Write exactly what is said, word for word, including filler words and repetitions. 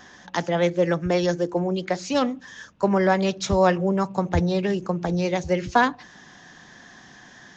a través de los medios de comunicación, como lo han hecho algunos compañeros y compañeras del F A.